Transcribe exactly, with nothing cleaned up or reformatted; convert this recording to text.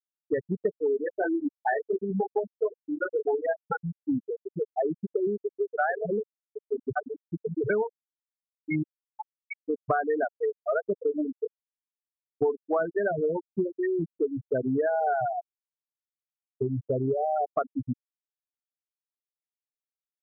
Y aquí te podría salir a ese mismo costo y no te voy a estar distinto. Entonces, ahí sí te dice que trae la luz, que te sale un nuevo y te vale la pena. Ahora te pregunto, ¿por cuál de las dos opciones te gustaría, te gustaría participar?